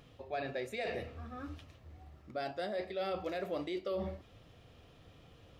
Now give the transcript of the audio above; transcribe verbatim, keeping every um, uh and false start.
cuarenta y siete. Ajá. Va, entonces aquí le vamos a poner fondito